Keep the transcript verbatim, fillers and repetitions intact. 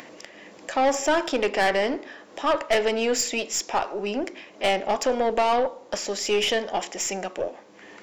Khalsa Kindergarten, Park Avenue Suites Park Wing and Automobile Association of the Singapore.